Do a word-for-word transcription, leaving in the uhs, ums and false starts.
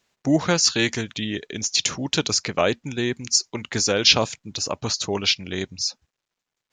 Buchers regelt die Institute des geweihten Lebens und Gesellschaften des apostolischen Lebens.